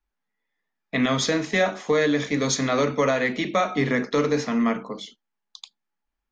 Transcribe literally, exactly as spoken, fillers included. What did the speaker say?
En ausencia, fue elegido senador por Arequipa y rector de San Marcos.